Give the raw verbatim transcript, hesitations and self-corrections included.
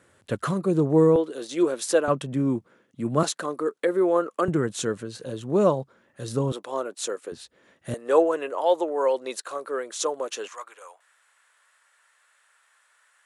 To conquer the world as you have set out to do, you must conquer everyone under its surface as well as those upon its surface, and no one in all the world needs conquering so much as Ruggedo.